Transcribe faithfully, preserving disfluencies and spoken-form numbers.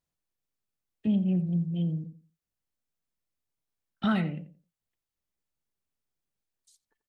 うんうんうんうん。はい。